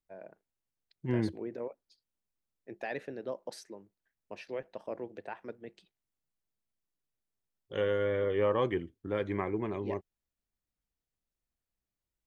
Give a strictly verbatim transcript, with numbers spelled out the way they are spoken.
بتاع امم. اسمه ايه دوت انت عارف ان ده اصلا مشروع التخرج بتاع احمد مكي؟ آه يا راجل، لا دي معلومة أنا أول يا مرة.